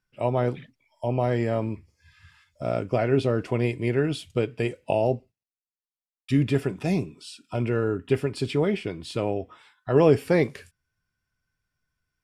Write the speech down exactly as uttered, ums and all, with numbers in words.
All my all my um, uh, gliders are twenty-eight meters, but they all do different things under different situations. So I really think